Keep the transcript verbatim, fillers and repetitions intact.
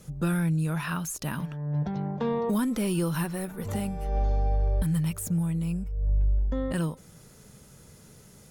burn your house down. One day you'll have everything, and the next morning, it'll